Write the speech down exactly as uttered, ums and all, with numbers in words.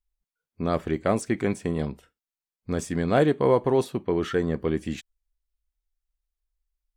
на африканский континент на семинаре по вопросу повышения политического